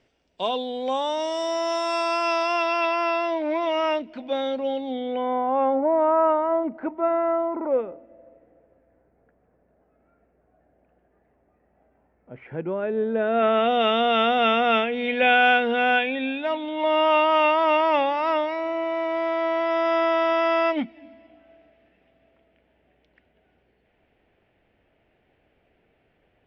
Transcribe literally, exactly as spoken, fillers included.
الله أكبر الله أكبر. أشهد أن لا إله إلا الله.